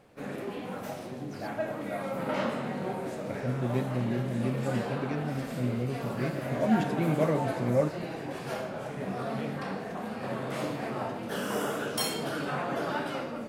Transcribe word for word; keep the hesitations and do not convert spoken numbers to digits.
بحب جدا جدا جدا بحب جدا ان احنا نعمله في البيت. احنا اه بنشتريه من بره باستمرار،